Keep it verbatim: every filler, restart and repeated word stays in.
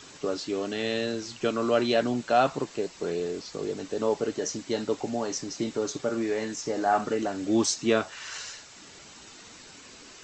situaciones yo no lo haría nunca porque pues obviamente no, pero ya sintiendo como ese instinto de supervivencia, el hambre, la angustia,